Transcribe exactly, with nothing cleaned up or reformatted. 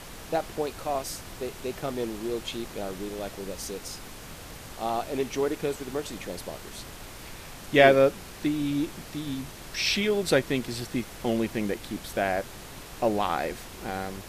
that point cost, they, they come in real cheap, and I really like where that sits. Uh, and enjoyed it because of the emergency transponders. Yeah, the the the shields, I think, is just the only thing that keeps that alive. Um,